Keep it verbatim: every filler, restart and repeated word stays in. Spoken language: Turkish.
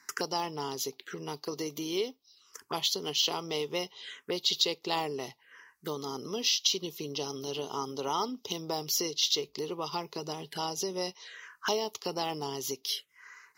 kadar nazik, pür nakıl dediği baştan aşağı meyve ve çiçeklerle donanmış, çini fincanları andıran pembemsi çiçekleri bahar kadar taze ve hayat kadar nazik.